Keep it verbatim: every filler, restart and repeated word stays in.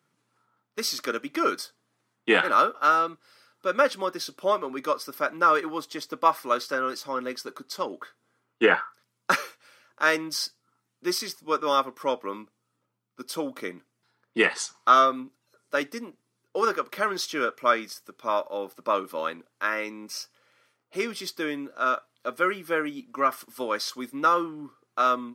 this is going to be good. Yeah. You know, um, but imagine my disappointment when we got to the fact, no, it was just a buffalo standing on its hind legs that could talk. Yeah. And this is what I have a problem, the talking. Yes. Um, they didn't, all they got, Karen Stewart played the part of the bovine, and he was just doing uh, a very, very gruff voice with no um,